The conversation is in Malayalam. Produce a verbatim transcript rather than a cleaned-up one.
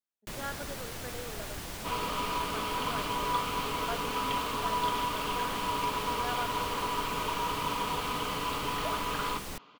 അധ്യാപകരുൾപ്പെടെയുള്ളവർ